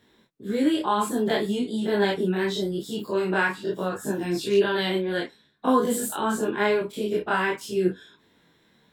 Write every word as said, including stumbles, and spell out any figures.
really awesome that you even, like you mentioned, you keep going back to the book, sometimes read on it, and you're like, oh, this is awesome. I will take it back to